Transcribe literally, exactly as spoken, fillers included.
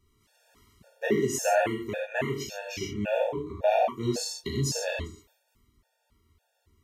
They decided that management should know about this incident.